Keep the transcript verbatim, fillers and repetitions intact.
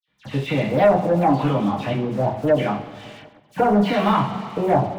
Så skjer det etter en lang koronaperiode. Det er bra. Dagens tema er